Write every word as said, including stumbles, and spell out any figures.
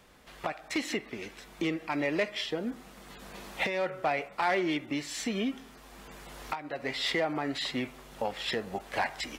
participate in an election held by I E B C under the chairmanship of Chebukati.